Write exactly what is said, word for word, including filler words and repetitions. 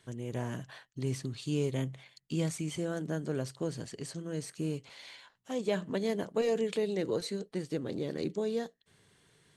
manera le sugieran y así se van dando las cosas. Eso no es que, ay, ya, mañana voy a abrirle el negocio desde mañana y voy a...